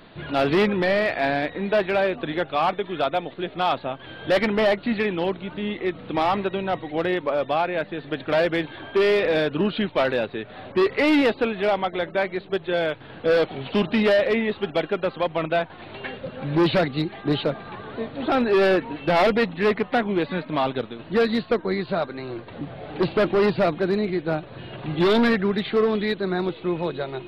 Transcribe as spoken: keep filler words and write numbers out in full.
नाज़रीन मैं इंदा जड़ा तरीकाकार तो कोई ज़्यादा मुख्तलिफ ना आसा, लेकिन मैं एक चीज़ जी नोट की थी, तमाम जो इन्हें पकौड़े बाहर आसे इस बिच कड़ाए बिच ते दरूद शरीफ पढ़ रहे से, तो यही असल जड़ा मक लगता है कि इस बिच खूबसूरती है, यही इस बिच बरकत का सबब बनता है। बेशक जी बेशक। दाल बिच जो कितना कोई वैसे इस्तेमाल करते हो? यार इसका कोई हिसाब नहीं है, इसका कोई हिसाब कभी नहीं किया। जो मेरी ड्यूटी शुरू होती है तो मैं मसरूफ हो जाना।